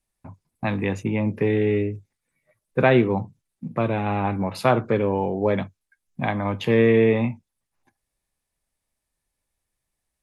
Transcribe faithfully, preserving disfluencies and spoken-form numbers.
Al día siguiente traigo para almorzar, pero bueno, anoche